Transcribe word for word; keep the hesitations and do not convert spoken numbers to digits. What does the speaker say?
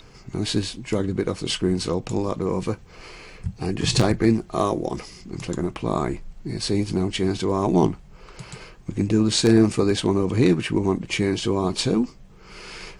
Now this is dragged a bit off the screen, so I'll pull that over and just type in R one and click on apply. You see it's now changed to R one. We can do the same for this one over here, which we want to change to R two.